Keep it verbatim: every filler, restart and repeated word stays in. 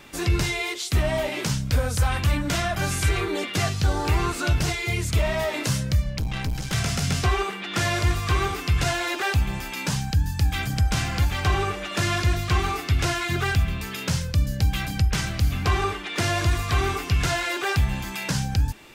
Each day, 'cause I can never seem to get the rules of these games. Ooh, baby, ooh, baby. Ooh, baby, ooh, baby. Ooh, baby, ooh, baby.